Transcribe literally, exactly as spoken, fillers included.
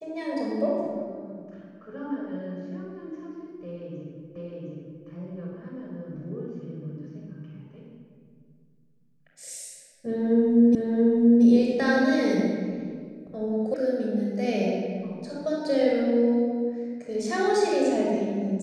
십 년 정도? 음, 그러면은 수영장 찾을 때 이제 다니려고 하면은 뭘 제일 먼저 생각해야 돼? 음, 일단은, 어, 고금 있는데, 어, 첫 번째로 그 샤워실이 잘 돼